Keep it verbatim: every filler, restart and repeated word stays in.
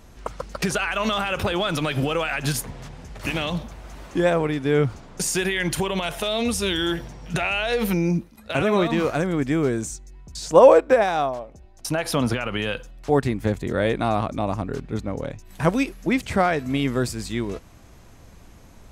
Because I don't know how to play ones. I'm like, what do I, I just, you know. Yeah, what do you do? Sit here and twiddle my thumbs or dive and I, I think what know. we do, I think what we do is slow it down. This next one's got to be it. fourteen fifty, right? Not, not one hundred. There's no way. Have we, we've tried me versus you